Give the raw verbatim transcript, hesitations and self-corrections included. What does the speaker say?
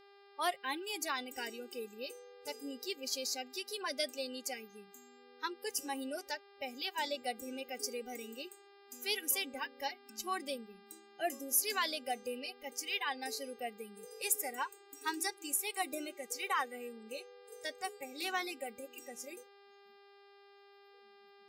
और अन्य जानकारियों के लिए तकनीकी विशेषज्ञ की मदद लेनी चाहिए। हम कुछ महीनों तक पहले वाले गड्ढे में कचरे भरेंगे, फिर उसे ढक कर छोड़ देंगे और दूसरे वाले गड्ढे में कचरे डालना शुरू कर देंगे। इस तरह हम जब तीसरे गड्ढे में कचरे डाल रहे होंगे तब तक पहले वाले गड्ढे के कचरे